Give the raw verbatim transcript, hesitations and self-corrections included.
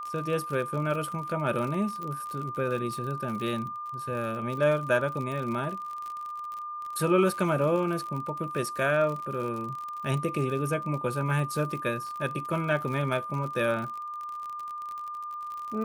Estos días probé fue un arroz con camarones, uf, súper delicioso también. O sea, a mí la verdad la comida del mar, solo los camarones, con un poco el pescado, pero hay gente que sí le gusta como cosas más exóticas. A ti con la comida del mar, ¿cómo te va?